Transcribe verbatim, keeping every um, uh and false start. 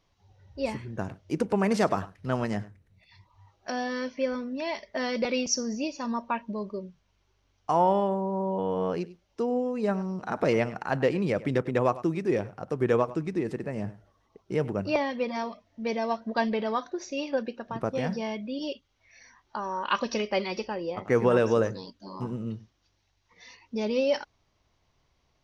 Iya. Sebentar. Itu pemainnya siapa namanya? Eh, filmnya eh, dari Suzy sama Park Bo Gum. Oh, itu yang apa ya? Yang ada ini ya, pindah-pindah waktu gitu ya? Atau beda waktu gitu ya ceritanya? Iya bukan? Iya, beda beda waktu, bukan beda waktu sih, lebih tepatnya. Tempatnya? Jadi eh, aku ceritain aja kali ya Oke, boleh, boleh. maksudnya itu. Mm-mm. Jadi